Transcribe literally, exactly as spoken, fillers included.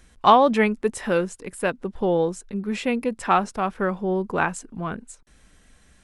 All drank the toast except the Poles, and Grushenka tossed off her whole glass at once.